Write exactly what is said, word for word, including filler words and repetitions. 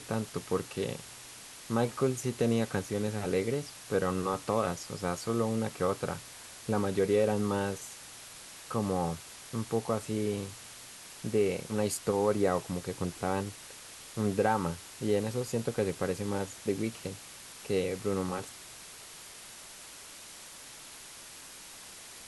tanto porque Michael sí tenía canciones alegres, pero no todas, o sea, solo una que otra. La mayoría eran más como un poco así de una historia o como que contaban un drama. Y en eso siento que se parece más The Weeknd que Bruno Mars.